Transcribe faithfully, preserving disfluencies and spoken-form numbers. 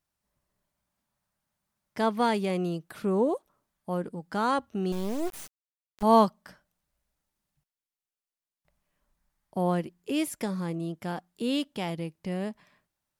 Kawa यानी crow और ukap means hawk। और इस कहानी का एक कैरेक्टर